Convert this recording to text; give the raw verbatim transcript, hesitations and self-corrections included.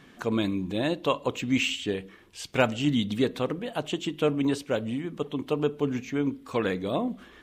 komendę, to oczywiście sprawdzili dwie torby, a trzeciej torby nie sprawdzili, bo tą torbę podrzuciłem kolegom.